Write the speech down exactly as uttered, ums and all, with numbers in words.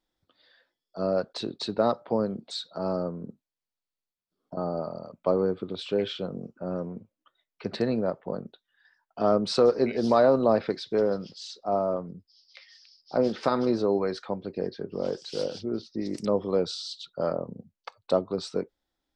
Uh, to, to that point, um, uh, by way of illustration, um, continuing that point. Um, so in, in my own life experience, um, I mean, family is always complicated, right? Uh, who's the novelist, um, Douglas, that